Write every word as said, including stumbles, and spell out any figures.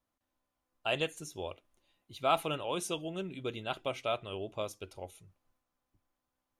Ein letztes Wort: Ich war von den Äußerungen über die Nachbarstaaten Europas betroffen.